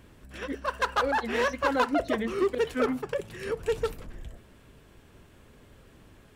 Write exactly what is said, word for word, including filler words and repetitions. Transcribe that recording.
Oui, mais c'est quand on a vu qu'il y avait super chelou.